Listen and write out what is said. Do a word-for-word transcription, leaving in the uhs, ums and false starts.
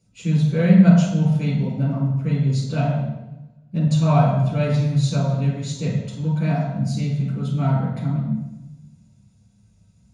She was very much more feeble than on the previous day, and tired with raising herself at every step to look out and see if it was Margaret coming.